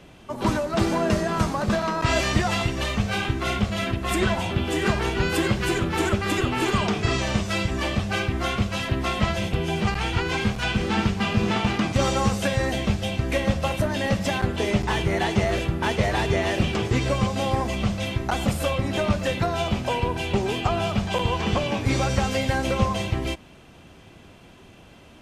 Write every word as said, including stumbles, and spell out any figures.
Julio lo fue a matar. Tiro, tiro, tiro, tiro, tiro, tiro, tiro. Yo no sé qué pasó en el chante ayer, ayer, ayer, ayer. Y cómo a sus oídos llegó. Oh, oh, oh, oh, oh. Iba caminando.